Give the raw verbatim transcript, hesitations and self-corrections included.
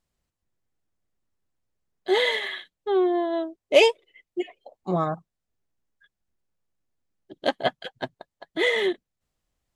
うん。え、まあ、